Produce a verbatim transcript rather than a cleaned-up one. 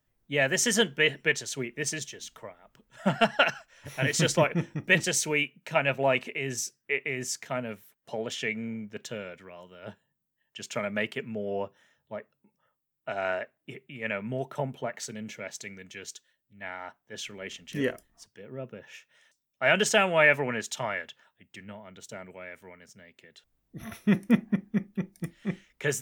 Yeah, this isn't bit bittersweet. This is just crap. And it's just like bittersweet kind of like is it is kind of polishing the turd rather. Just trying to make it more like uh you know, more complex and interesting than just nah, this relationship yeah. it's a bit rubbish. I understand why everyone is tired. I do not understand why everyone is naked. Because